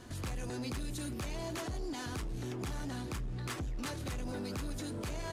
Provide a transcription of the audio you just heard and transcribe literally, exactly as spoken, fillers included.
Better when we do it together now, now, now. Much better when we do it together.